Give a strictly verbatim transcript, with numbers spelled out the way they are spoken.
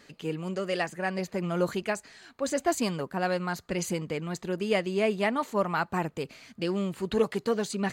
que el mundo de las grandes tecnológicas pues está siendo cada vez más presente en nuestro día a día y ya no forma parte de un futuro que todos imaginamos